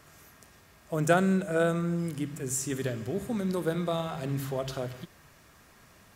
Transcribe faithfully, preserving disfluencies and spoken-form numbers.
Und dann ähm, gibt es hier wieder in Bochum im November einen Vortrag